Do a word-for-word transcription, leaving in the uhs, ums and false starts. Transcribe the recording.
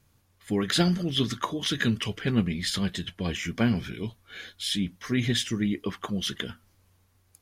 For examples of the Corsican toponymy cited by Jubainville, see Prehistory of Corsica.